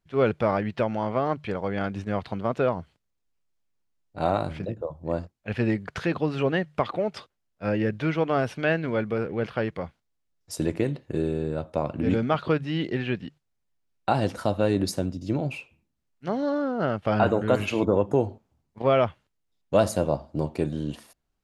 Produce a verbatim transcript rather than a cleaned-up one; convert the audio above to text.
Plutôt, elle part à huit heures moins vingt, puis elle revient à dix-neuf heures trente, vingt heures. Elle Ah, fait des, d'accord, ouais. elle fait des très grosses journées. Par contre, euh, il y a deux jours dans la semaine où elle, bo- où elle travaille pas. C'est lesquels? Euh, à part le C'est le week-end. mercredi et le jeudi. Ah, elle travaille le samedi, dimanche. Non, non, non, non, Ah, enfin, donc le, quatre jours de repos. voilà. Ouais, ça va. Donc, elle